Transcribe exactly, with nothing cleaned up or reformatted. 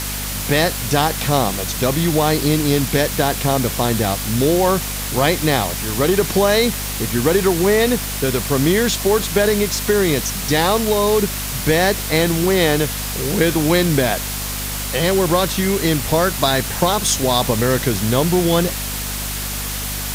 bet dot com. That's W Y N N bet dot com to find out more right now. If you're ready to play, if you're ready to win, they're the premier sports betting experience. Download, bet, and win with WynnBET. And we're brought to you in part by PropSwap, America's number one